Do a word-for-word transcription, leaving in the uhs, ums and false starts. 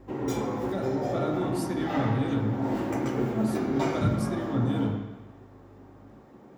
Cara, uma parada que seria maneira. Nossa, uma parada que seria maneira.